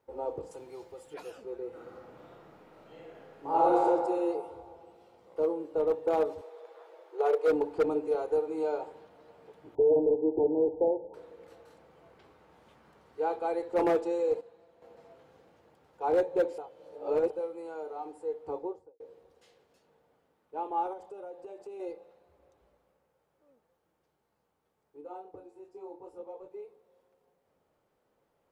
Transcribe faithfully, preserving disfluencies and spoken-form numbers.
प्रसंगी उपस्थित असलेले महाराष्ट्राचे तरुण तडफदार लाडके मुख्यमंत्री आदरणीय देवेंद्रजी फडणवीस साहेब, या कार्यक्रमाचे कार्याध्यक्ष आदरणीय रामसेठ ठाकूर साहेब, या महाराष्ट्र राज्याचे विधान परिषदेचे उपसभापती